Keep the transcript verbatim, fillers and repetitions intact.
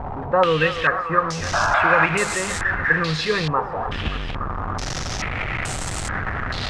Resultado de esta acción, su gabinete renunció en masa.